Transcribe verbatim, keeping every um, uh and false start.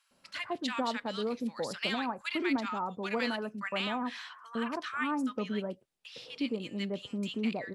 type of jobs are they looking for? So now I quit my job, but what am I looking for now? A lot of times they'll be like hidden in the painting that you're